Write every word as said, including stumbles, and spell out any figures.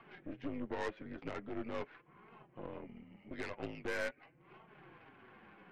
This junior varsity is not good enough. Um, we got to own that.